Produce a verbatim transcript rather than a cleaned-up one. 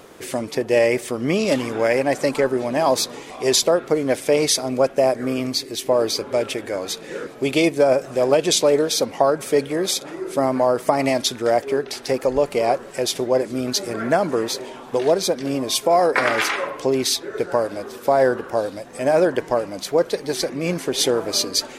From today, for me anyway, and I think everyone else, is start putting a face on what that means as far as the budget goes. We gave the, the legislators some hard figures from our finance director to take a look at as to what it means in numbers, but what does it mean as far as police department, fire department, and other departments? What does it mean for services?